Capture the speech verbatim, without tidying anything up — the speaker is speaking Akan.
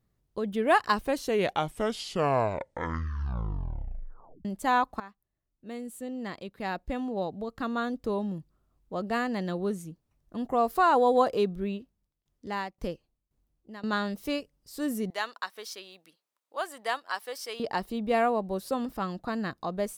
Odwira afɛhyɛ yɛ afɛhyɛ a ntaakwa mensen na ekuapem wɔ Bokamantɔ mu wɔ Ghana na wozi. Nkrɔfo a wɔwɔ Ebri, Latɛ na Mamfe so zi dam afɛhyɛ yi bi. Wozi dam afɛhyɛ yi afe biara wɔ bosom Fankwa na obesi